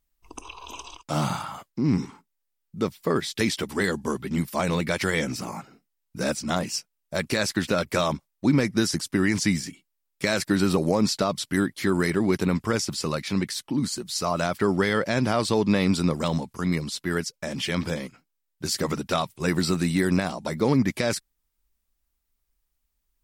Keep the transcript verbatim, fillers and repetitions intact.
Ah, mmm. The first taste of rare bourbon you finally got your hands on. That's nice. At Caskers dot com, we make this experience easy. Caskers is a one-stop spirit curator with an impressive selection of exclusive, sought-after, rare, and household names in the realm of premium spirits and champagne. Discover the top flavors of the year now by going to Caskers.